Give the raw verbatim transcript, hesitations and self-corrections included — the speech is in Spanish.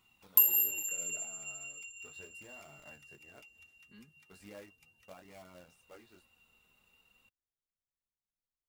me quiero dedicar a la docencia, a, a enseñar, ¿Mm? Pues sí hay varias, varios